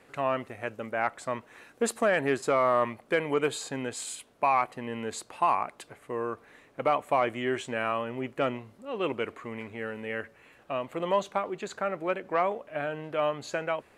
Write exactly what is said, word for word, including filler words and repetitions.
time to head them back some. This plant has um, been with us in this spot and in this pot for about five years now, and we've done a little bit of pruning here and there. Um, for the most part, we just kind of let it grow and um, send out